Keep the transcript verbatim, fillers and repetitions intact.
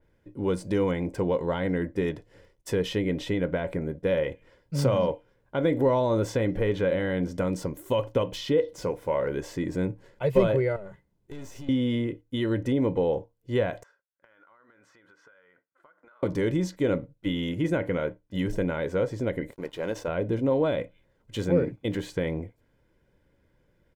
was doing to what Reiner did to Shiganshina back in the day. Mm-hmm. So I think we're all on the same page that Eren's done some fucked up shit so far this season. I think but we are. Is he irredeemable yet? And Armin seems to say, fuck no, dude, he's gonna be, he's not gonna euthanize us. He's not gonna commit genocide. There's no way. Which is an Word. interesting